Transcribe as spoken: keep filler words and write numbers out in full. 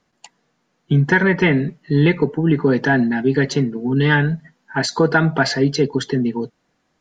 Interneten leku publikoetan nabigatzen dugunean, askotan pasahitza ikusten digu.